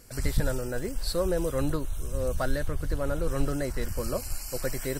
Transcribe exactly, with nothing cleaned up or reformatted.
Habitation అని ఉన్నది. So మేము రెండు పల్లె ప్రకృతి వనాలు రెండు ఉన్నాయి తేర్పోల్లో. ఒకటి తేర్పు